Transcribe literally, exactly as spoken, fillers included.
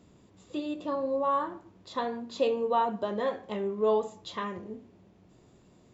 See Tiong Wah Chan Cheng Wah Bernard and Rose Chan